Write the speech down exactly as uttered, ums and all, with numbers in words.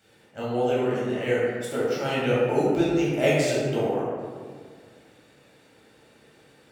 and while they were in the air, start trying to open the exit door.